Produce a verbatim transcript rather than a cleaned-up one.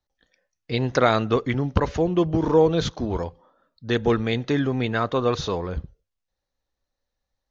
Entrando in un profondo burrone scuro, debolmente illuminato dal sole.